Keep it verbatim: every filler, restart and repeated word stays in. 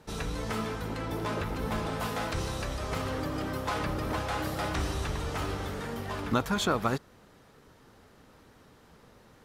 Natascha weiß,